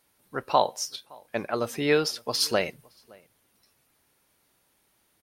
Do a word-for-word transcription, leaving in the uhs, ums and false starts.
repulsed, and Eletheus was slain.